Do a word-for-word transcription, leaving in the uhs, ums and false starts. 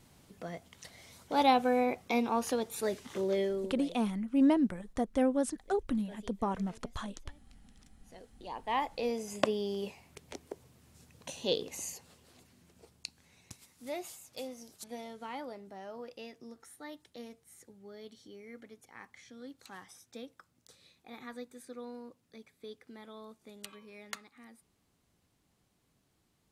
but whatever. And also it's like blue. Raggedy Ann remembered that there was an opening at the bottom of the pipe. So yeah, that is the case. This is the violin bow. It looks like it's wood here, but it's actually plastic. And it has like this little like fake metal thing over here, and then it has